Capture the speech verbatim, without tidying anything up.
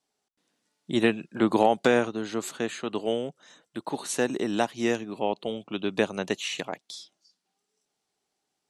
Il est le grand-père de Geoffrey Chaudron de Courcelles et l'arrière-grand-oncle de Bernadette Chirac.